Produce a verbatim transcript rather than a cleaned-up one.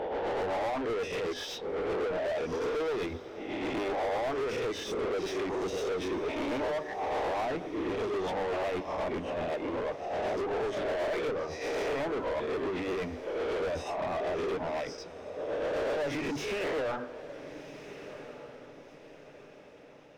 long it takes and really long it takes to people to do enough right it is all right coming at you as it was regular standard reading that I didn't like. As you can see here,